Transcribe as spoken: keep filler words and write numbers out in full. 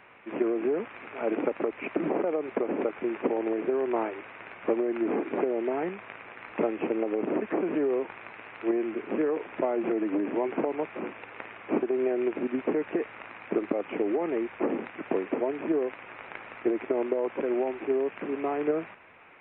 zero zero, I just approach two seven plus taxi runway zero nine, runway zero nine, tension level six zero, wind zero five zero degrees, one four knots, filling and visibility okay, temperature one eight point one zero, Quebec number hotel one zero two nine.